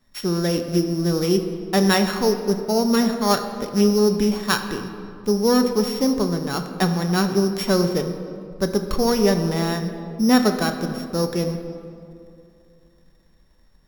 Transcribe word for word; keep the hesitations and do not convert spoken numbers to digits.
to Lady Lily, and I hope with all my heart that you will be happy." The words were simple enough and were not ill-chosen, but the poor young man never got them spoken.